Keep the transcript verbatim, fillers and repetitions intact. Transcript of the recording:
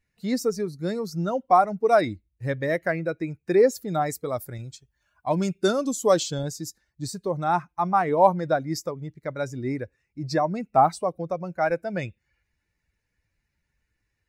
Conquistas e os ganhos não param por aí. Rebeca ainda tem três finais pela frente, aumentando suas chances de se tornar a maior medalhista olímpica brasileira e de aumentar sua conta bancária também.